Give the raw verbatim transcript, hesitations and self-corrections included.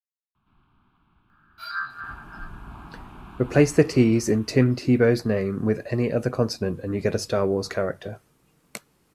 Replace the T's in Tim Tebow's name with any other consonant and you get a Star Wars character.